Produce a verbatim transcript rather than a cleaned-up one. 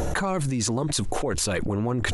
Carve these lumps of quartzite when one